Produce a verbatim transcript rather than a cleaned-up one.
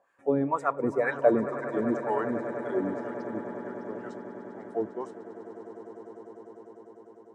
Podemos apreciar el talento que tienen los jóvenes en televisión, con fotos